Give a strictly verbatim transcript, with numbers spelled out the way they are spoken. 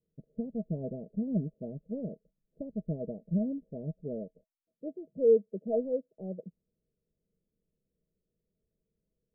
Shopify.com slash work. Shopify.com slash work. This is Paige, the co-host of